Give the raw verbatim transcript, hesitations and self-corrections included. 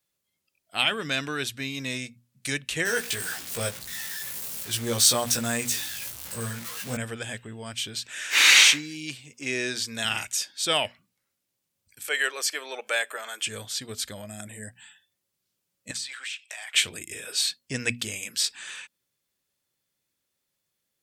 I remember as being a good character, but as we all saw tonight, or whenever the heck we watched this, she is not. So, I figured let's give a little background on Jill, see what's going on here, and see who she actually is in the games.